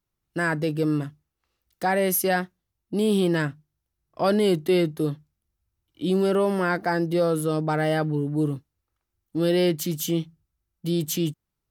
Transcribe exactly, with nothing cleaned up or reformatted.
na-adịghị mma, karịsịa n'ihi na ọ na-eto eto inwere ụmụaka ndị ọzọ gbara ya gburugburu nwere echichi dị iche iche.